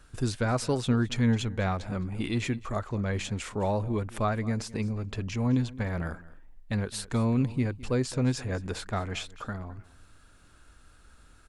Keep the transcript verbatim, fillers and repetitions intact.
With his vassals and retainers about him, he issued proclamations for all who would fight against England to join his banner, and at Scone he had placed on his head the Scottish crown.